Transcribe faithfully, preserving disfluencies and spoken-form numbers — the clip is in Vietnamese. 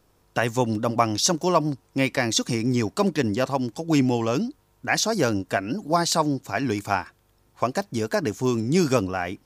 Tại vùng đồng bằng sông Cửu Long, ngày càng xuất hiện nhiều công trình giao thông có quy mô lớn, đã xóa dần cảnh qua sông phải lụy phà. Khoảng cách giữa các địa phương như gần lại,